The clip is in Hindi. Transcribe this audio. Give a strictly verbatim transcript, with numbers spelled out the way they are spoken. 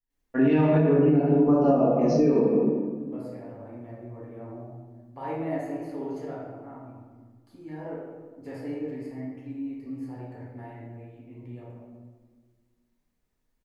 बढ़िया भाई बढ़िया। तू बता कैसे हो? बस यार भाई मैं भी बढ़िया हूँ। भाई मैं ऐसे ही सोच रहा था ना अभी कि यार जैसे रिसेंटली इतनी सारी घटनाएं हुई इंडिया